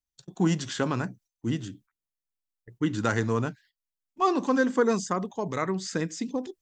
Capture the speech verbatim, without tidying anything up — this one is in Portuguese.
O Kwid que chama, né? Kwid. É Kwid da Renault, né? Mano, quando ele foi lançado, cobraram cento e cinquenta